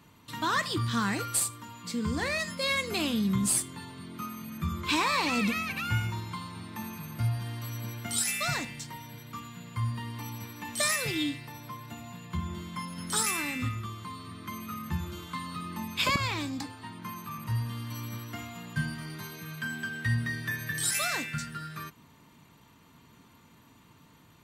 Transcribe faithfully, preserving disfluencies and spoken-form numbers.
Body parts to learn their names. Head, foot, belly, arm, hand, foot,